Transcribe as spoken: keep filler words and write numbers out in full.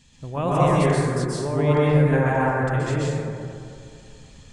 The wealthiest gloried in their habitation.